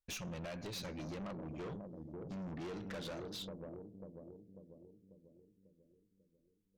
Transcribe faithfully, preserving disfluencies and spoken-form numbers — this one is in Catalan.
els homenatges a Guillem Agulló i Muriel Casals.